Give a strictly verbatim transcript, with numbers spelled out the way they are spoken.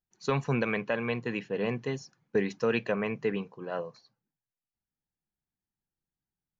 Son fundamentalmente diferentes, pero históricamente vinculados.